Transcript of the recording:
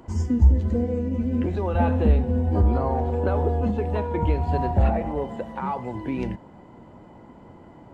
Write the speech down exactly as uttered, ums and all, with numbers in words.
You're doing that thing. No. Now, what's the significance of the title of the album being